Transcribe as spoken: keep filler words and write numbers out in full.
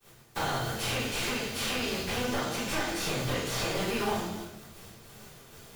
呃，去去去去领导去赚钱，对钱的欲望。